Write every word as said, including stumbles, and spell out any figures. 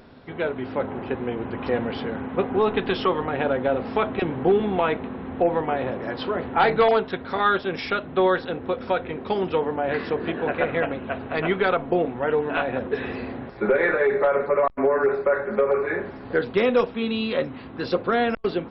You gotta be fucking kidding me with the cameras here. Look, look at this over my head. I got a fucking boom mic over my head. That's right. I go into cars and shut doors and put fucking cones over my head so people can't hear me. And you got a boom right over my head. Today they try to put on more respectability. There's Gandolfini and The Sopranos and